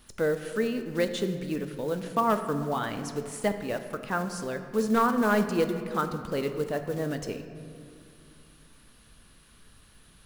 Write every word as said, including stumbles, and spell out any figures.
Free, rich, and beautiful, and far from wise, with Sepia for counselor, was not an idea to be contemplated with equanimity.